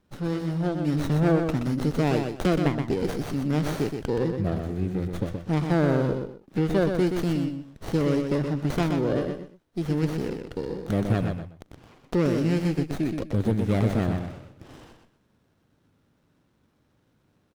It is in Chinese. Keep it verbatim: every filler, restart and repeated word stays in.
所以后面时候可能就在在忙别的事情，我要写歌。然后比如说我最近写了一个很不像我以前会写的歌。你要看吗？对，因为那个剧的。我说你不要看。